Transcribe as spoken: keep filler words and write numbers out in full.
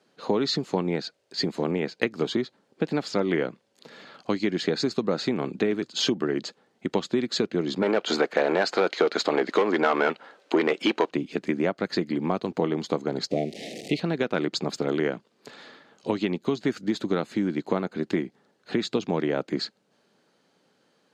χωρίς συμφωνίες, συμφωνίες έκδοσης με την Αυστραλία. Ο γερουσιαστής των Πρασίνων, David Subridge, υποστήριξε ότι ορισμένοι από τους δεκαεννέα στρατιώτες των ειδικών δυνάμεων, που είναι ύποπτοι για τη διάπραξη εγκλημάτων πολέμου στο Αφγανιστάν, είχαν εγκαταλείψει την Αυστραλία. Ο Γενικός Διευθυντής του Γραφείου Ειδικού Ανακριτή, Χρήστος Μοριάτης,